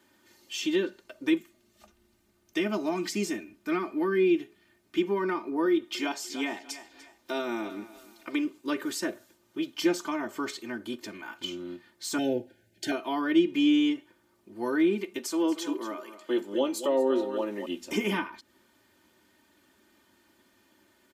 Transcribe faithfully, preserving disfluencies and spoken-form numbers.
She just they they have a long season. They're not worried. People are not worried just, just yet. yet. Um, I mean, like we said, we just got our first Inner Geekdom match. Mm-hmm. So to already be worried, it's a little, it's a little too early. We have one Star Wars and one Inner Geekdom. Yeah.